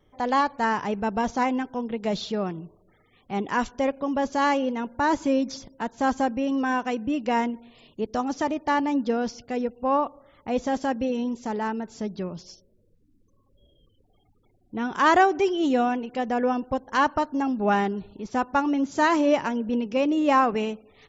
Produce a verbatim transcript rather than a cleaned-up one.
talata ay babasahin ng kongregasyon. And after kong basahin ang passage at sasabihin, mga kaibigan, ito ang salita ng Diyos, kayo po ay sasabihin, salamat sa Diyos. Nang araw ding iyon, ikadalawamput apat ng buwan, isa pang mensahe ang binigay ni Yahweh